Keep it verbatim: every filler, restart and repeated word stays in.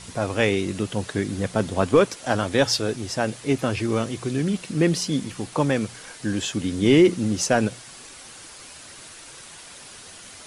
n'est pas vrai, d'autant qu'il n'y a pas de droit de vote. À l'inverse, Nissan est un géant économique, même si, il faut quand même le souligner, Nissan